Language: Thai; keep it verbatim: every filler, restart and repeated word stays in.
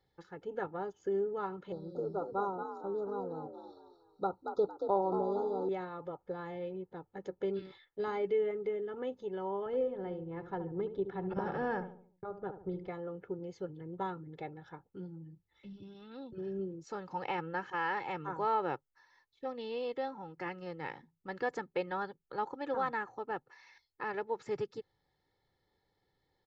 อะค่ะ ที่แบบว่าซื้อวางแผน คือแบบว่า เขาเรียกว่าอะไรอะ แบบเก็บออมระยะยาว ๆ แบบราย แบบอาจจะเป็นรายเดือน เดือนละไม่กี่ร้อย อะไรอย่างเงี้ยค่ะ หรือไม่กี่พันบาท อะไร อา ก็แบบมีการลงทุนในส่วนนั้นบ้างเหมือนกันน่ะค่ะ อืม อืม อืม ส่วนของแอมนะคะ แอมค่ก็ะ แบบช่วงนี้เรื่องของการเงินน่ะ มันก็จำเป็นเนาะ เราก็ไม่รูค้่ว่าอะ นาคตแบบ อ่า ระบบเศรษฐกิจ